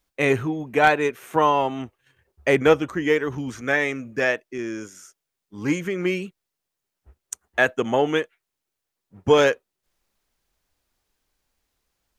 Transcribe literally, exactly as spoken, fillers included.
and who got it from another creator whose name that is leaving me at the moment. But